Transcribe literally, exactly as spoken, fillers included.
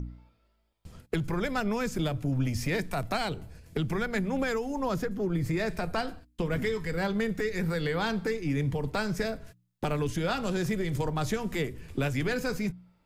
El problema no es la publicidad estatal. El problema es, número uno, hacer publicidad estatal sobre aquello que realmente es relevante y de importancia para los ciudadanos, es decir, de información que las diversas instituciones